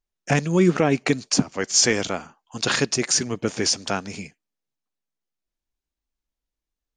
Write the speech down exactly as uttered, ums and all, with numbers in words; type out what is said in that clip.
Enw ei wraig gyntaf oedd Sarah, ond ychydig sy'n wybyddus amdani hi.